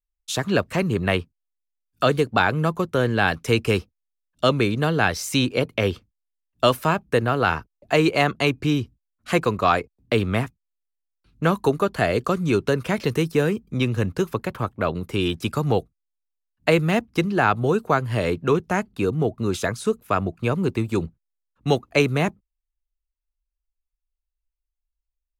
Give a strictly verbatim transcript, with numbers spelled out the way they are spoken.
sáng lập khái niệm này. Ở Nhật Bản nó có tên là Teikei, ở Mỹ nó là xê ét a, ở Pháp tên nó là a em a pê hay còn gọi a em e pê. Nó cũng có thể có nhiều tên khác trên thế giới, nhưng hình thức và cách hoạt động thì chỉ có một. a em e pê chính là mối quan hệ đối tác giữa một người sản xuất và một nhóm người tiêu dùng. Một a em e pê